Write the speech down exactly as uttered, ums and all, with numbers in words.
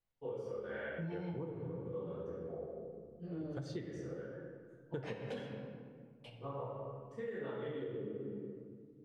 そうですよね。いや、ね。ゴルフのプロなんてもう、おかうん。しいですよね。おか、なんか、手投げる